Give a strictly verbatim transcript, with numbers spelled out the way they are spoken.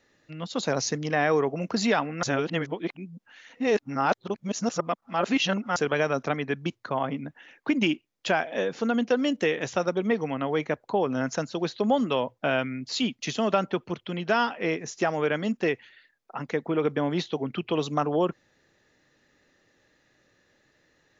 non so se era seimila euro, comunque sia una essere pagata tramite Bitcoin. Quindi cioè, eh, fondamentalmente è stata per me come una wake up call, nel senso questo mondo ehm, sì, ci sono tante opportunità e stiamo veramente, anche quello che abbiamo visto con tutto lo smart work